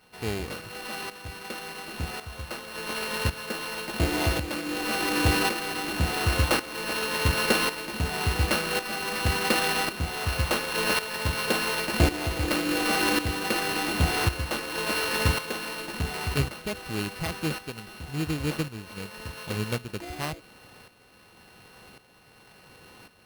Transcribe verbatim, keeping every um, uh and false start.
Boa. Conceptually, practice getting smoother with the movement, and remember the pop